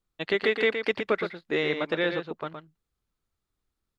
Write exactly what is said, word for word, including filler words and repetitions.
¿Qué, qué, qué, qué tipo de, de materiales ocupan?